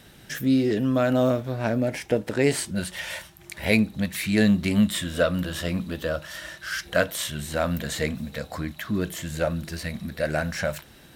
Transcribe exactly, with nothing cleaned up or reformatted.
wie in meiner Heimatstadt Dresden. Es hängt mit vielen Dingen zusammen. Das hängt mit der Stadt zusammen, das hängt mit der Kultur zusammen, das hängt mit der Landschaft.